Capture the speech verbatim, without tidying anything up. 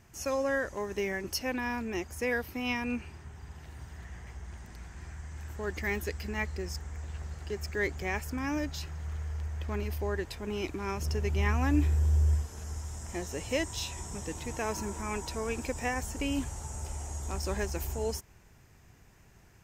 Solar, over-the-air antenna, MaxxAir fan. Ford Transit Connect is gets great gas mileage, twenty-four to twenty-eight miles to the gallon. Has a hitch with a two thousand pound towing capacity. Also has a full